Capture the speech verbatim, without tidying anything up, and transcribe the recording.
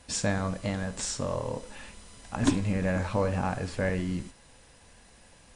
sound in it, so as you can hear that Hi-Hat is very